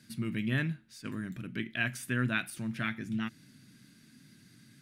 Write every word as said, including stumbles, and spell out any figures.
moving in, so we're going to put a big X there. That storm track is not